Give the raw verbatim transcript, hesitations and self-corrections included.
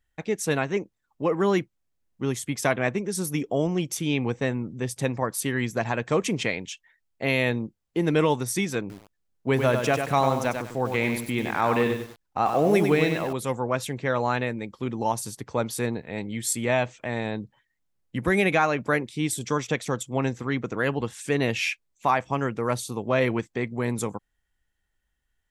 brackets. And I think what really, really speaks out to me, I think this is the only team within this ten-part series that had a coaching change. And in the middle of the season, with, with uh, Jeff, Jeff Collins, Collins after four games being outed, uh, only win, win was over Western Carolina and included losses to Clemson and U C F. And you bring in a guy like Brent Key, so Georgia Tech starts one and three, but they're able to finish five hundred the rest of the way with big wins over